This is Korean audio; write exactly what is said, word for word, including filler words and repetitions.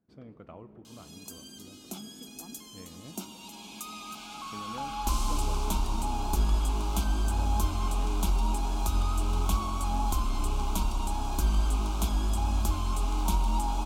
그러니까 나올 부분은 아닌 것 같고요. 삼십 번? 네. 왜냐면